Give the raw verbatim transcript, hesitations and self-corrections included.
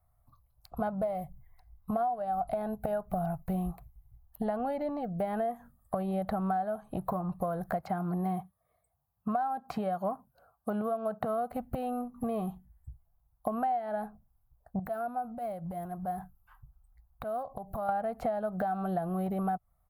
maber ma oweko en pe opoto piny lang'widini bene oyito malo i kom pol ka camone ma otyeko olwongo toho ki piny ni omera gama maber bene ba to opore calo gamo lang'widi ma